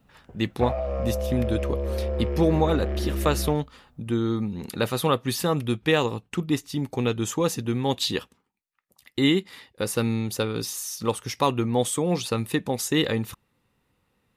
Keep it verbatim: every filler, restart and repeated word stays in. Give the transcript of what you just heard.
des points d'estime de toi. Et pour moi, la pire façon de, la façon la plus simple de perdre toute l'estime qu'on a de soi, c'est de mentir. Et ça me, ça, lorsque je parle de mensonge, ça me fait penser à une